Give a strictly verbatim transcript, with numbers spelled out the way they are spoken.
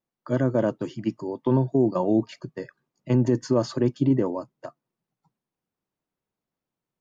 ガラガラと響く音のほうが大きくて、演説はそれきりで終わった。